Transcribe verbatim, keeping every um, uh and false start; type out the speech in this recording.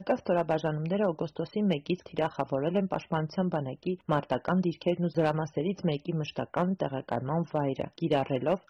Ըստ ստորաբաժանումները օգոստոսի մեկից թիրախավորել են Պաշտպանության բանակի մարտական դիրքերն ու զորամասերից մեկի մշտական տեղակայման վայրը, կիրառելով